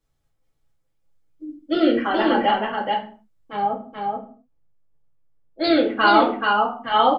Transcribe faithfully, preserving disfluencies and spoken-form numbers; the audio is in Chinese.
嗯，好的，好的，好的，好的，好，好，嗯，好，好，好。